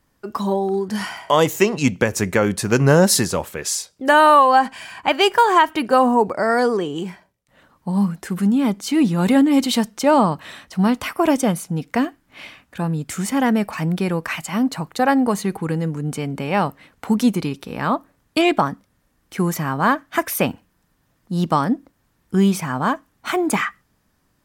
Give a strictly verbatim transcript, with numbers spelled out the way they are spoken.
Cold. I think you'd better go to the nurse's office. No, I think I'll have to go home early. 오, 두 분이 아주 열연을 해주셨죠? 정말 탁월하지 않습니까? 그럼 이 두 사람의 관계로 가장 적절한 것을 고르는 문제인데요. 보기 드릴게요. 일 번, 교사와 학생. 이 번, 의사와 환자.